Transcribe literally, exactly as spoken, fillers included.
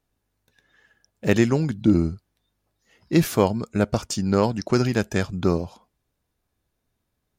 Elle est longue de et forme la partie nord du quadrilatère d'Or.